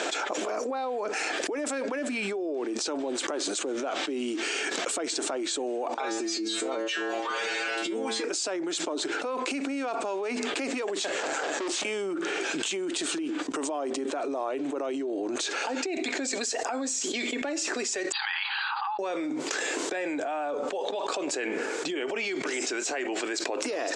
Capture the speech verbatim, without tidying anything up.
Well, well whenever, whenever you yawn in someone's presence, whether that be face-to-face or as this is virtual, you always get the same response. Oh, keeping you up, are we? Keeping you up, which, which you dutifully provided that line when I yawned. I did, because it was, I was, you, you basically said to me, oh, um, Ben, uh, what, what content, you know, what are you bringing to the table for this podcast? Yeah.